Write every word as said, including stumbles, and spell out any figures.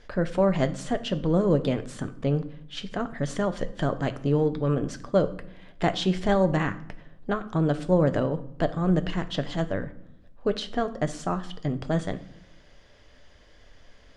Kerfor had such a blow against something, she thought herself it felt like the old woman's cloak, that she fell back, not on the floor though, but on the patch of heather, which felt as soft and pleasant.